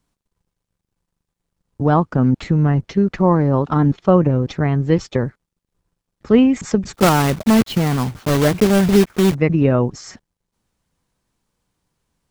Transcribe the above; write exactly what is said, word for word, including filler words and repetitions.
Welcome to my tutorial on Phototransistor. Please subscribe my channel for regular weekly videos.